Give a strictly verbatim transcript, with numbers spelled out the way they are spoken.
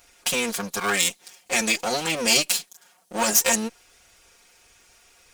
came from three, and the only make was an